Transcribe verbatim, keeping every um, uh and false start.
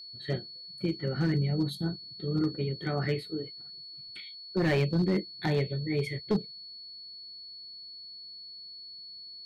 O sea, te, te vas a venir a gozar todo lo que yo trabajé y sudé. Pero ahí es donde, ahí es donde dices tú,